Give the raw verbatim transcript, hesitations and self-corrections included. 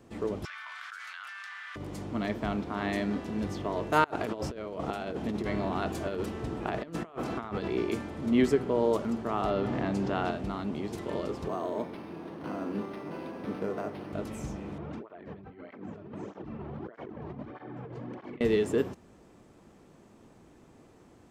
for what when I found time amidst all of that. I've also uh, been doing a lot of uh, improv comedy, musical improv, and uh, non-musical as well. Um, and so that, that's what I've been doing. It is it.